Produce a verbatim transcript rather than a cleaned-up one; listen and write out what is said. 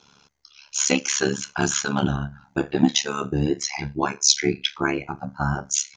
Sexes are similar, but immature birds have white streaked grey upperparts